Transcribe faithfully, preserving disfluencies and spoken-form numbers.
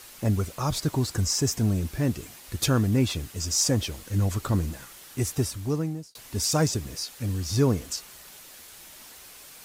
And with obstacles consistently impending, determination is essential in overcoming them. It's this willingness, decisiveness, and resilience